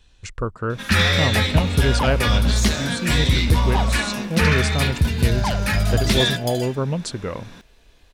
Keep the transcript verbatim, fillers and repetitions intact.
per cur. Tom, account for this idleness. You see, Mister Pickwick's only astonishment is that it wasn't all over months ago.